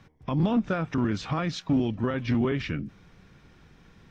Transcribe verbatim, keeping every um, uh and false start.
A month after his high school graduation.